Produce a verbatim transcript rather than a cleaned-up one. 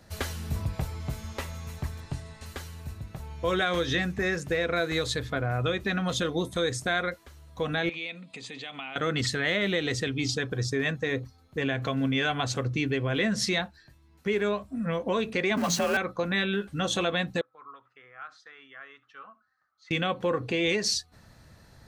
Hola oyentes de Radio Sefarad. Hoy tenemos el gusto de estar con alguien que se llama Aaron Israel. Él es el vicepresidente de la Comunidad Masortí de Valencia, pero hoy queríamos hablar con él no solamente por lo que hace y ha hecho, sino porque es